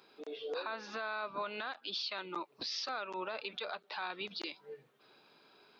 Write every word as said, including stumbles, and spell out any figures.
Hazabona ishyano usarura ibyo atabibye